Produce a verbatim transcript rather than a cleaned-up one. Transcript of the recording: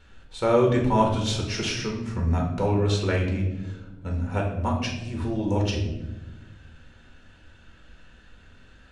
So departed Sir Tristram from that dolorous lady, and had much evil lodging.